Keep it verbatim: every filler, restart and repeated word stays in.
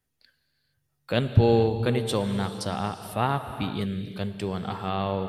Kan paw kan i cawmnak caah faak pi in kan ṭuan a hau.